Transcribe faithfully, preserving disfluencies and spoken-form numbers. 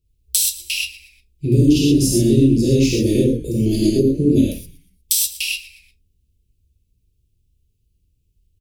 Enjoki esangire neza y'eishomero omu mwanya gw'okuhuumura.